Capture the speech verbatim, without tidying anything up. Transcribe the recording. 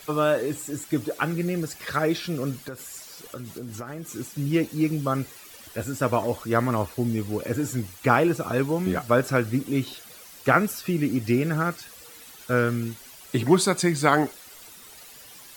aber es, es gibt angenehmes Kreischen und das und, und seins ist mir irgendwann, das ist aber auch Jammern auf hohem Niveau. Es ist ein geiles Album, ja. weil es halt wirklich ganz viele Ideen hat. Ähm, ich muss tatsächlich sagen,